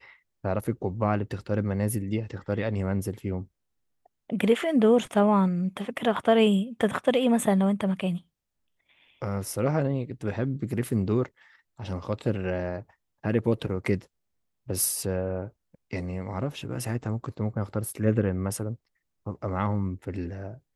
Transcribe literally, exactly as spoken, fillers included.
تعرفي القبعة اللي بتختاري المنازل دي هتختاري انهي منزل فيهم؟ جريفندور طبعا. انت فاكر اختار ايه؟ انت تختار ايه مثلا لو انت مكاني؟ أه الصراحة يعني كنت بحب جريفندور عشان خاطر آه، هاري بوتر وكده. بس آه، يعني معرفش بقى ساعتها ممكن كنت ممكن اختار سليذرين مثلا، وابقى معاهم في